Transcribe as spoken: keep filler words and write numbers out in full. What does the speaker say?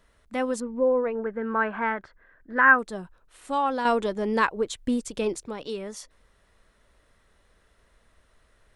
There was a roaring within my head, louder, far louder than that which beat against my ears.